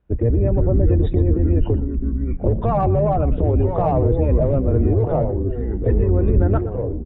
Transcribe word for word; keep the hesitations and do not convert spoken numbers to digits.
ذكريه مفنجه الاسكندريه كل وقاع الله اعلم شنو اللي وقع وشنو الاوامر اللي وقعت اللي يولينا نقرا